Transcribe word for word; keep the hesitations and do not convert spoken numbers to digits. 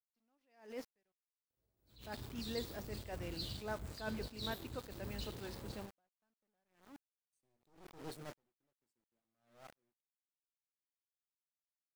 reales, pero factibles acerca del cambio climático, que también es otra discusión bastante larga, ¿no? Sí,